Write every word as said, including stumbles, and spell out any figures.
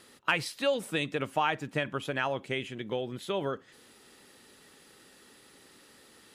I still think that a five to ten percent allocation to gold and silver